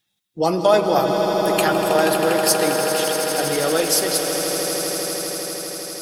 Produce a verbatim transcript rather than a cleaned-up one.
One by one, the campfires were extinguished, and the oasis